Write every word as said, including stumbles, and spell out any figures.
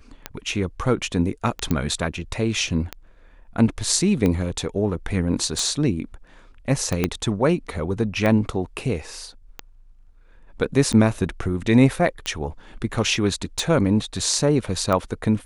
which he approached in the utmost agitation, and perceiving her to all appearance asleep, essayed to wake her with a gentle kiss. But this method proved ineffectual, because she was determined to save herself the confusion